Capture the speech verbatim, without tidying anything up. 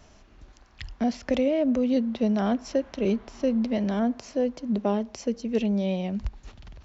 а скорее будет двенадцать тридцать двенадцать двадцать вернее